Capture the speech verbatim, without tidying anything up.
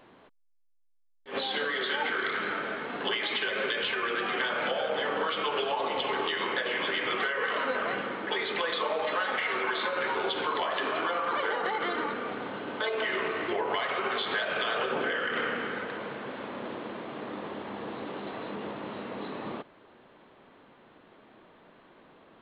Serious injury. Please check and ensure that you have all your personal belongings with you as you leave the ferry. Please place all trash in the receptacles provided throughout the ferry. Thank you for riding the Staten Island Ferry.